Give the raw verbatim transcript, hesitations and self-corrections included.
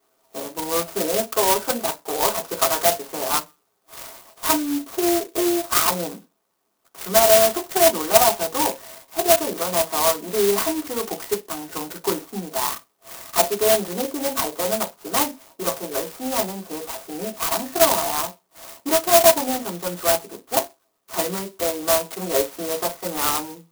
무엇을 또 손잡고 같이 걸어다 주세요. 삼칠일사 님, 주말에 속초에 놀러와서도 새벽에 일어나서 일요일 한 주 복습 방송 듣고 있습니다. 아직은 눈에 띄는 발전은 없지만 이렇게 열심히 하는 제 자신이 자랑스러워요. 이렇게 하다 보면 점점 좋아지겠죠? 젊을 때 이만큼 열심히 했었으면